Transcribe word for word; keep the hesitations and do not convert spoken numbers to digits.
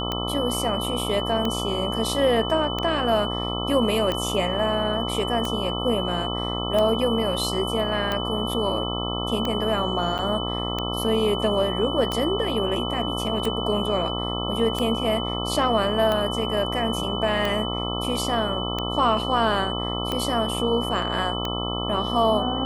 就想去学钢琴，可是到大了又没有钱啦，学钢琴也贵嘛，然后又没有时间啦，工作天天都要忙，所以等我如果真的有了一大笔钱，我就不工作了，我就天天上完了这个钢琴班，去上画画，去上书法，然后